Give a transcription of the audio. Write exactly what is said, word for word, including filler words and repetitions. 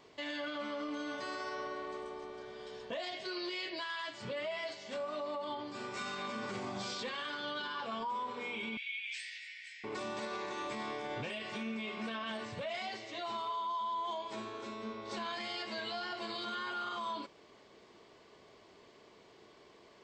It's a midnight special. Shine a light on me. It's a midnight special. Shine every loving light on me.